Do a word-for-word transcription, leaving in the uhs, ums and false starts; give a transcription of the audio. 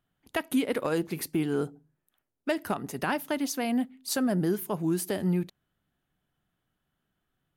der giver et øjebliksbillede. Velkommen til dig, Freddy Svane, som er med fra hovedstaden New Delhi.